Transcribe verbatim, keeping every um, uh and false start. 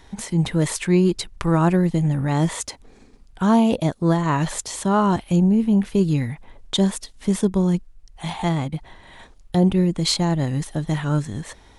into a street broader than the rest, I at last saw a moving figure just visible ahead under the shadows of the houses.